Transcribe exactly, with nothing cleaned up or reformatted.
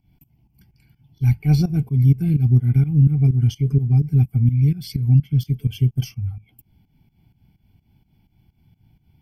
La casa d'acollida elaborarà una valoració global de la família segons la situació personal.